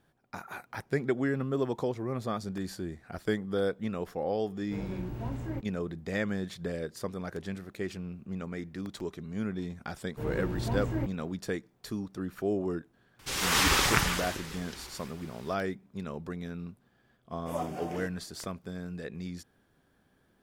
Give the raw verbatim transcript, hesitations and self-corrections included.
I, I think that we're in the middle of a cultural renaissance in D C. I think that, you know, for all the, you know, the damage that something like a gentrification, you know, may do to a community, I think for every step, you know, we take two, three forward, you know, we're pushing back against something we don't like, you know, bringing um, awareness to something that needs